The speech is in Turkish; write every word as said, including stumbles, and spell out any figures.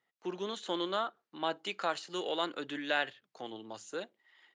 Kurgunun sonuna maddi karşılığı olan ödüller konulması,